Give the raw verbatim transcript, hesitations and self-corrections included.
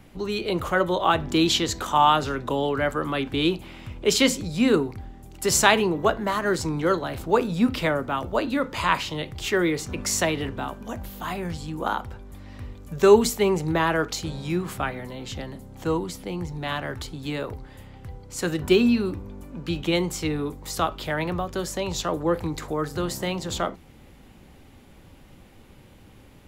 incredible, audacious cause or goal, whatever it might be. It's just you deciding what matters in your life, what you care about, what you're passionate, curious, excited about, what fires you up. Those things matter to you, Fire Nation. Those things matter to you. So the day you begin to stop caring about those things, start working towards those things, or start